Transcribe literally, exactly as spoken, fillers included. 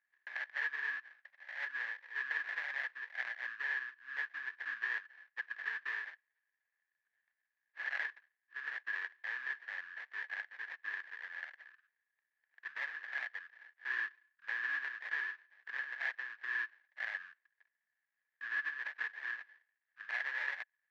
heavily, uh, you know, it may sound like uh, I'm going, making it too big, but the truth is, sight in the spirit only comes through actual spiritual interaction. It doesn't happen through believing truth. It doesn't happen through um, reading the scriptures, the Bible.